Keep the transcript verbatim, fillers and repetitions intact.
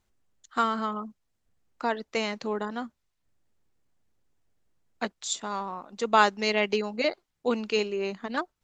हाँ हाँ, करते हैं थोड़ा ना। अच्छा, जो बाद में रेडी होंगे उनके लिए है ना।